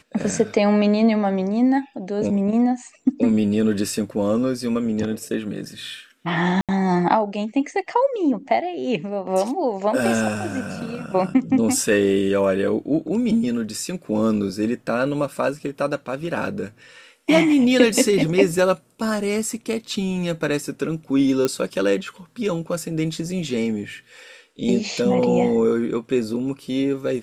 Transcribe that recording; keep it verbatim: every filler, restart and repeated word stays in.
Você tem um menino e uma menina? Duas Um, meninas? um menino de cinco anos e uma menina de seis meses. Ah, alguém tem que ser calminho. Peraí, v- vamos, vamos pensar positivo. Ah, não sei, olha, o, o menino de cinco anos, ele tá numa fase que ele tá da pá virada. E a menina de seis meses, ela parece quietinha, parece tranquila, só que ela é de escorpião com ascendentes em gêmeos. Ixi, Maria. Então eu, eu presumo que vai